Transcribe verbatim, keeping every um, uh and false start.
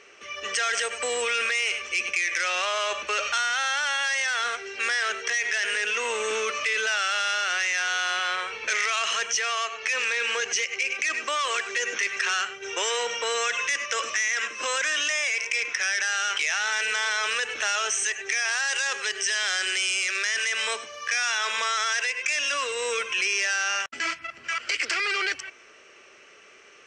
George pool में एक drop आया, मैं उत्थे गन लूट लाया। राह चौक में मुझे एक बोट दिखा, वो बोट तो एम फोर लेके खड़ा। क्या नाम था उसका रब जाने, मैंने मुक्का मार के लूट लिया। एकदम इन्होंने